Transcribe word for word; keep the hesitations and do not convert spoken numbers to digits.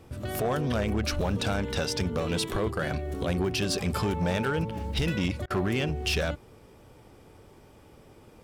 Foreign Language One-Time Testing Bonus Program. Languages include Mandarin, Hindi, Korean, Japanese,